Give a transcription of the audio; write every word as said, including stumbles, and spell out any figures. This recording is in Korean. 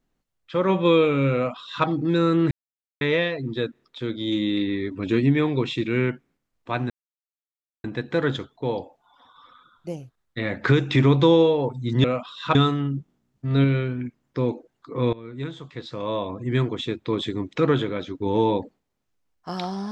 졸업을 하는 해에 이제 저기 뭐죠 임용고시를 봤는데 떨어졌고, 네. 예, 그 뒤로도 이 년 학년을 또 어, 연속해서 임용고시에 또 지금 떨어져 가지고 아,